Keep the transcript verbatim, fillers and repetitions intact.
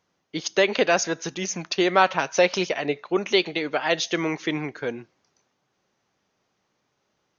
Ich denke, dass wir zu diesem Thema tatsächlich eine grundlegende Übereinstimmung finden können.